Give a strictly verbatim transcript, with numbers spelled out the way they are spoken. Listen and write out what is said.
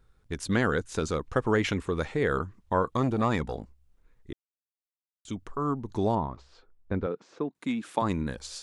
Its merits as a preparation for the hair are undeniable. Its superb gloss and a silky fineness